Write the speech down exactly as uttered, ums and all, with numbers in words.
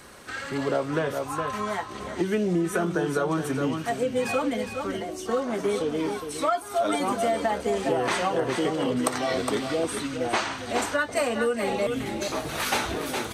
He would have left. Yeah. Even me, sometimes I want to leave. Uh, even so many people left. So many people. So, so many people that they extracted alone and then.